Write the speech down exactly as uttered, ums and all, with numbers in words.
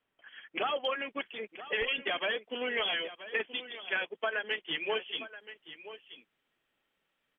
ngawubona ukuthi indaba ekhulunywayo esithi ku parliament emotion